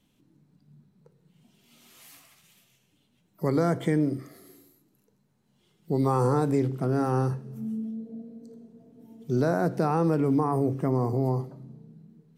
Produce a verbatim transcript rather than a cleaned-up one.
ولكن ومع هذه القناعة لا أتعامل معه كما هو،